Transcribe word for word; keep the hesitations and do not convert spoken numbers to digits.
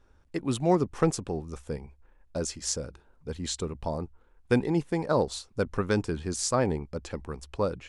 It was more the principle of the thing, as he said, that he stood upon, than anything else that prevented his signing a temperance pledge.